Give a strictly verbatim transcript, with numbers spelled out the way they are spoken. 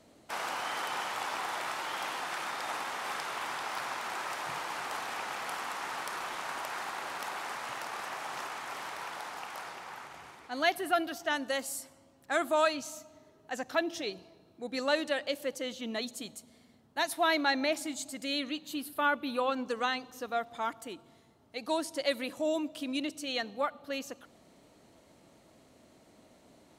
And let us understand this, our voice as a country will be louder if it is united. That's why my message today reaches far beyond the ranks of our party. It goes to every home, community and workplace across